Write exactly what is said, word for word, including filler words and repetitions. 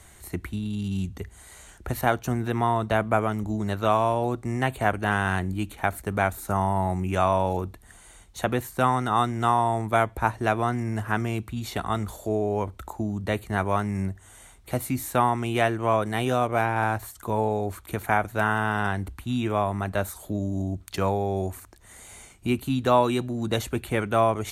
سپید. پسر چون ز مادر برانگونه زاد، نکردند یک هفته بر سام یاد. شبستان آن نامور پهلوان، همه پیش آن خرد کودک نوان. کسی سام یل را نیارست گفت، که فرزند پیر آمد از خوب جفت. یکی دایه بودش به کردار